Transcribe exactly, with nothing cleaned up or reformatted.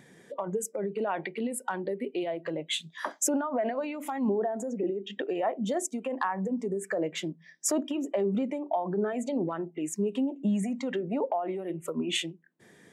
or this particular article is under the A I collection. So now whenever you find more answers related to A I, just you can add them to this collection. So it keeps everything organized in one place, making it easy to review all your information.